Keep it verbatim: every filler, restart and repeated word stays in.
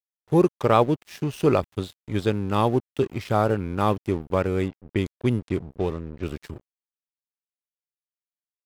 ہُر کرٛاوُت چھُ سُہ لفٕظ یُس زَن ناوُت تہٕ اِشارٕ ناوتِ ورٲے بییٚہِ کُنہِ تہِ بولُن جُز چھُ۔